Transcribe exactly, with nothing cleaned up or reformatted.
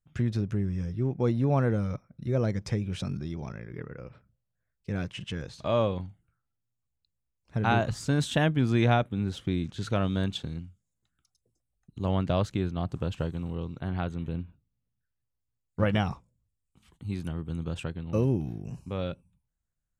Preview to the preview, yeah. You well, you wanted a you got like a take or something that you wanted to get rid of, get out your chest. Oh, I, since Champions League happened this week, just gotta mention, Lewandowski is not the best striker in the world and hasn't been. Right now, he's never been the best striker in the world. Oh, but